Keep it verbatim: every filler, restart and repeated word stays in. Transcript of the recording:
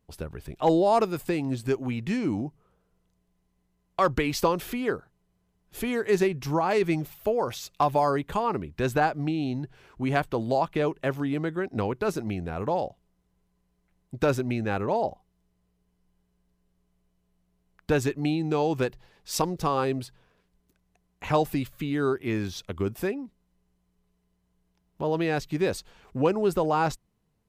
almost everything. A lot of the things that we do are based on fear. Fear is a driving force of our economy. Does that mean we have to lock out every immigrant? No, it doesn't mean that at all. It doesn't mean that at all. Does it mean, though, that sometimes healthy fear is a good thing? Well, let me ask you this. When was the last